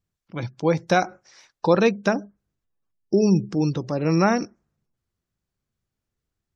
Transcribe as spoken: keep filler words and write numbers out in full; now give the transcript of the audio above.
Respuesta correcta. Un punto para Hernán